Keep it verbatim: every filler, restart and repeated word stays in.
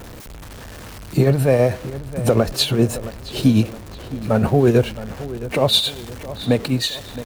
I'r dde ddyletswydd hi, mae'n hwyr dros megis